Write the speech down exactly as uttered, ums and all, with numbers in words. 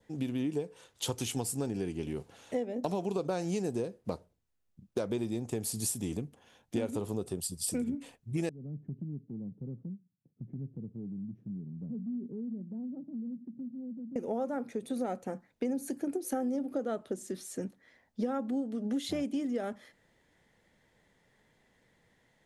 birbiriyle çatışmasından ileri geliyor. Evet. Ama burada ben yine de bak, ya belediyenin temsilcisi değilim. Diğer hı hı. tarafın da temsilcisi hı hı. değilim. Yine de ben kötü niyetli olan tarafın hükümet tarafı olduğunu düşünüyorum ben. Tabii öyle. Ben zaten benim sıkıntım orada değil. O adam kötü zaten. Benim sıkıntım sen niye bu kadar pasifsin? Ya bu bu, bu şey değil ya.